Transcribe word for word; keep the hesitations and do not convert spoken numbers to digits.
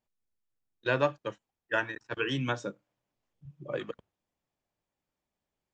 لا ده أكتر، يعني سبعين مثلًا.